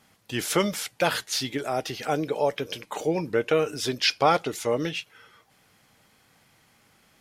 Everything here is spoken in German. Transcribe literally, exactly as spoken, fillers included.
Die fünf dachziegelartig angeordneten Kronblätter sind spatelförmig